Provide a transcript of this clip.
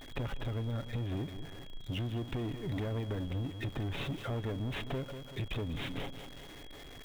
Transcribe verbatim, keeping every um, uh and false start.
Tartarien aisé, Giuseppe Garibaldi était aussi organiste et pianiste.